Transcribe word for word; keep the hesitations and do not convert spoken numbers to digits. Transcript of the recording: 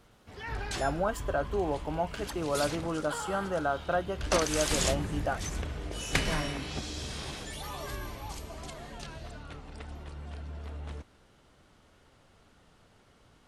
La muestra tuvo como objetivo la divulgación de la trayectoria de la entidad.